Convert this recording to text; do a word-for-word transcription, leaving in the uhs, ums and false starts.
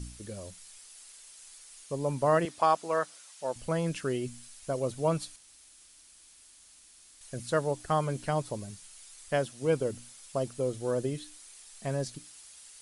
to go. The Lombardy poplar or plane tree that was once and several common councilmen has withered like those worthies and is